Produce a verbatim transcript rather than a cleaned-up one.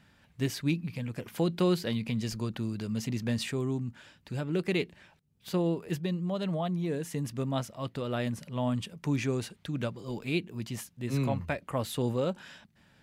This week, you can look at photos and you can just go to the Mercedes-Benz showroom to have a look at it. So it's been more than one year since Burma's Auto Alliance launched Peugeot's two thousand eight, which is this mm. compact crossover.